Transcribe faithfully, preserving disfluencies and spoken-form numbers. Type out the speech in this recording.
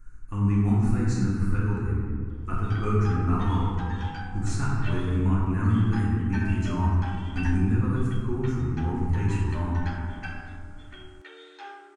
Only one face never failed him, that of Bertrand Ballard, who sat where he might now and then beat his arm, and who never left the courtroom while the case was on.